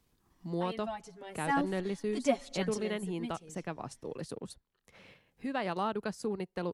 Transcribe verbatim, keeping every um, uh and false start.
Muoto, käytännöllisyys, edullinen hinta sekä vastuullisuus. Hyvä ja laadukas suunnittelu